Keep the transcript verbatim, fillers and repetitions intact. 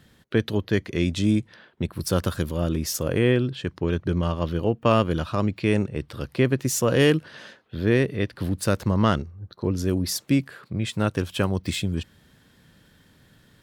פטרוטק איי ג'י מקבוצת החברה לישראל, שפועלת במערב אירופה, ולאחר מכן את רכבת ישראל, ואת קבוצת ממן. את כל זה הוא הספיק משנת אלף תשע מאות תשעים ושש.